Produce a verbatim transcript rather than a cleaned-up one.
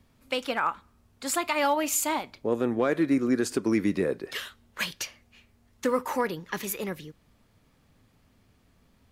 Fake it all. Just like I always said. Well, then why did he lead us to believe he did? Wait. The recording of his interview.